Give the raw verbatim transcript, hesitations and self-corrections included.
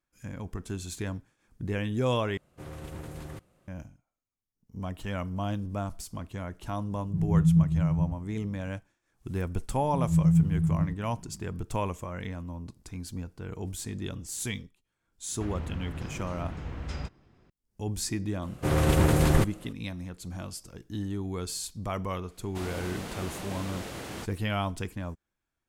eh, operativsystem. Det den gör är eh, man kan göra mindmaps, man kan göra kanban boards, man kan göra vad man vill med det. Och det jag betalar för, för mjukvaran är gratis, det jag betalar för är någonting som heter Obsidian Sync. Så att jag nu kan köra Obsidian på vilken enhet som helst. iOS, bärbara datorer, telefoner. Så jag kan göra anteckningar